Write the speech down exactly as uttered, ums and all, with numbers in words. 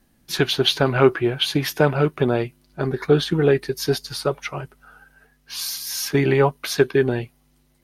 Relatives of Stanhopea see Stanhopinae and the closely related sister subtribe Coeliopsidae.